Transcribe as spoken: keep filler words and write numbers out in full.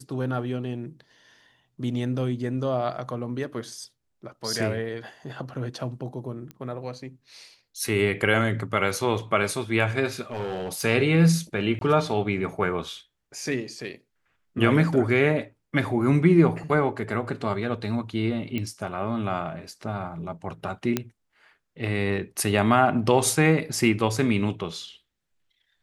estuve en avión en viniendo y yendo a, a Colombia, pues las podría Sí. haber aprovechado un poco con, con algo así. Sí, créeme que para esos, para esos viajes o series, películas o videojuegos. Sí, sí, no Yo hay me otra. jugué, me jugué un videojuego que creo que todavía lo tengo aquí eh, instalado en la, esta, la portátil. Eh, se llama doce sí, doce minutos.